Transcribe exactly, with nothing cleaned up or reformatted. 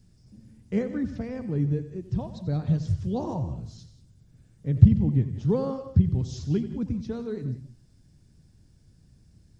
Every family that it talks about has flaws. And people get drunk, people sleep with each other. And